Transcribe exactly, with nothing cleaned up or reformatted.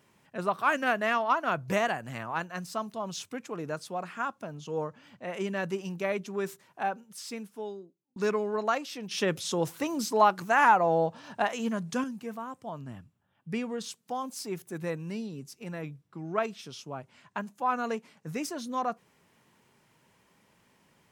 It's like, I know now, I know better now. And, and sometimes spiritually, that's what happens. Or, uh, you know, they engage with um, sinful little relationships or things like that. Or, uh, you know, don't give up on them. Be responsive to their needs in a gracious way. And finally, this is not a